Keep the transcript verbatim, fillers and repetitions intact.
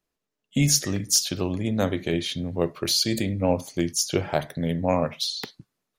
East leads to the Lee Navigation where proceeding north leads to Hackney Marshes.